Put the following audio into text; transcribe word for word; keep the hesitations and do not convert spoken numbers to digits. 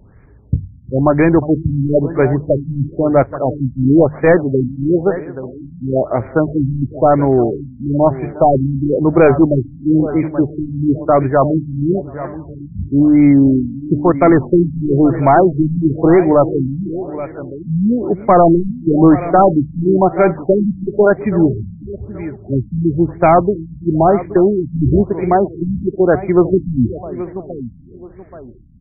É uma grande oportunidade para a gente estar começando a, a, a sede da empresa. A Santos está no, no nosso estado, no Brasil, mas em específico no estado já há muito tempo. E se fortalecendo mais, o emprego lá também. E o Paraná, que é o meu estado, tem uma tradição de corporativismo. Nós somos o estado que mais tem, que mais tem corporativas no país.